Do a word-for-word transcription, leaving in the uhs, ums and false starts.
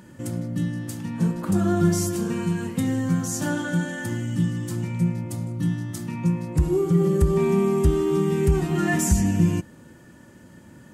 Across the hillside, ooh, I see.